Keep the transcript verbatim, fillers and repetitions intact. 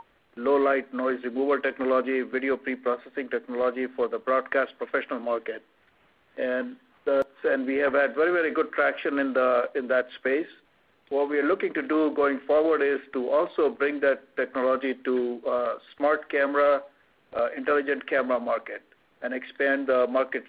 low light noise removal technology, video pre-processing technology for the broadcast professional market. And that's, and we have had very, very good traction in the in that space. What we are looking to do going forward is to also bring that technology to uh, smart camera, uh, intelligent camera market, and expand the market